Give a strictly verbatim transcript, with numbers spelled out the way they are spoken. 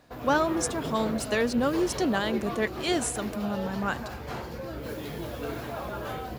Well, Mister Holmes, there's no use denying that there is something on my mind.